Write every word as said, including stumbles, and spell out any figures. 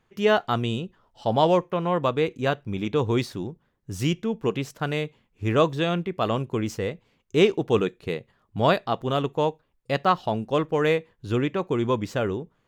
এতিয়া আমি সমাৱৰ্তনৰ বাবে ইয়াত মিলিত হৈছো, যিটো প্ৰতিষ্ঠানে হীৰক জয়ন্তী পালন কৰিছে, এই উপলক্ষে মই আপোনালোকক এটা সংকল্পৰে জড়িত কৰিব বিচাৰো,